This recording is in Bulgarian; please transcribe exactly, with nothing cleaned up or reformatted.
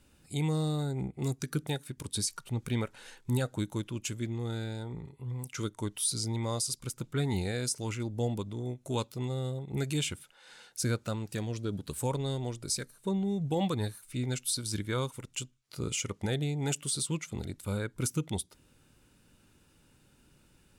Има натекат някакви процеси, като например някой, който очевидно е човек, който се занимава с престъпление, е сложил бомба до колата на, на Гешев. Сега там тя може да е бутафорна, може да е всякаква, но бомба някакви, нещо се взривява, хвърчат шрапнели, нещо се случва, нали? Това е престъпност.